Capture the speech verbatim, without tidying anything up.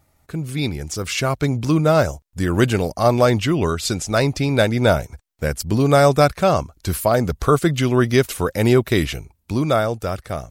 Convenience of shopping Blue Nile, the original online jeweler since nineteen ninety-nine. That's Blue Nile dot com to find the perfect jewelry gift for any occasion. Blue Nile dot com.